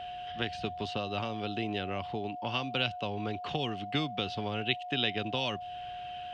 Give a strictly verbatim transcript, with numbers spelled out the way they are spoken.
växte upp på Söder, han väl din generation. Och han berättade om en korvgubbe som var en riktig legendar.